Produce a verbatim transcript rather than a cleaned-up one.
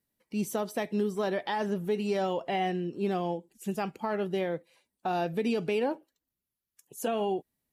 the Substack newsletter as a video, and, you know, since I'm part of their uh, video beta. So